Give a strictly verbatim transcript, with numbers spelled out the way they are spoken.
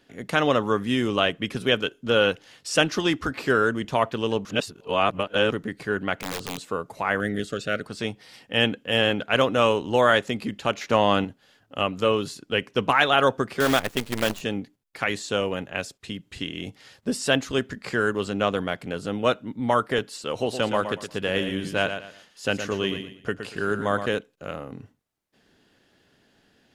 I kind of want to review, like, because we have the, the centrally procured, we talked a little bit about uh, procured mechanisms for acquiring resource adequacy. And and I don't know, Laura, I think you touched on um, those, like the bilateral procurement. I think you mentioned C I S O and S P P. The centrally procured was another mechanism. What markets, uh, wholesale, wholesale markets, markets today, today use that, that centrally, centrally procured, procured market? Um,